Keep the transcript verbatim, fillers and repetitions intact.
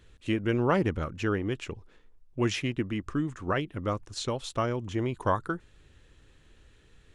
He had been right about Jerry Mitchell. Was she to be proved right about the self-styled Jimmy Crocker?